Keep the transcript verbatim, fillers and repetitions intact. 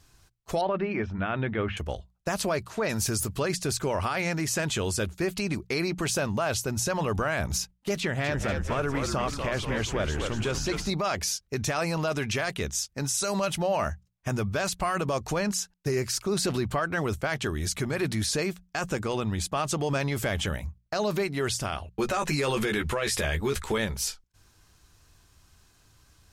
Quality is non-negotiable. That's why Quince is the place to score high-end essentials at fifty to eighty percent less than similar brands. Get your hands, your hands on buttery, on buttery soft, soft cashmere sweaters, sweaters from just sixty bucks, Italian leather jackets, and so much more. And the best part about Quince, they exclusively partner with factories committed to safe, ethical, and responsible manufacturing. Elevate your style without the elevated price tag with Quince.